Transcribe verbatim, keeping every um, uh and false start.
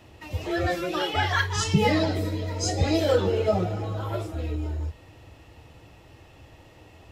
Speed, speed or reload?